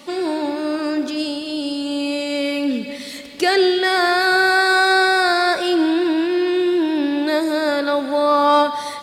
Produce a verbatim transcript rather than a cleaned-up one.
كلا إنها لظى